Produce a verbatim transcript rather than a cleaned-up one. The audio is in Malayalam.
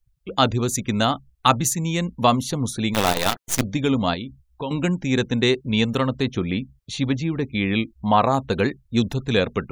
അധിവസിക്കുന്ന അബിസിനിയൻ വംശമുസ്ലിങ്ങളായ സിദ്ദികളുമായി കൊങ്കൺ തീരത്തിന്റെ നിയന്ത്രണത്തെച്ചൊല്ലി ശിവജിയുടെ കീഴിൽ മറാത്തകൾ യുദ്ധത്തിലേർപ്പെട്ടു.